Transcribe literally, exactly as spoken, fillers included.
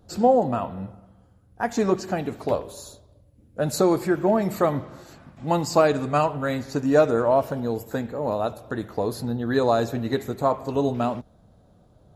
Small mountain actually looks kind of close. And so if you're going from one side of the mountain range to the other, often you'll think, oh, well, that's pretty close. And then you realize when you get to the top of the little mountain,